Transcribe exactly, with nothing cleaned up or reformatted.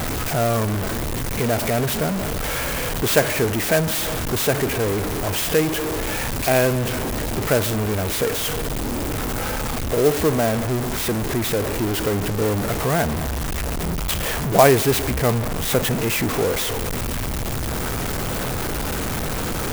um, in Afghanistan, the Secretary of Defense, the Secretary of State, and the President of the United States. All for a man who simply said he was going to burn a Quran. Why has this become such an issue for us?